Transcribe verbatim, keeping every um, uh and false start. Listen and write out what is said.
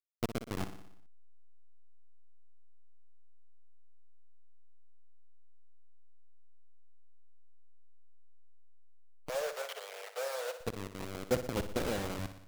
ده